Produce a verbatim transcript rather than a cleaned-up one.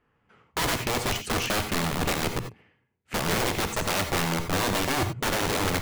Oder Chinesisch zu Chefin oder Lippen. Für alle geht's dabei von Norwegen oder